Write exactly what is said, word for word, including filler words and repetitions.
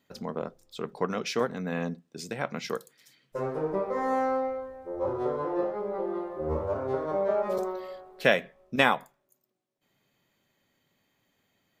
That's more of a sort of quarter note short, and then this is the half note short. Okay, now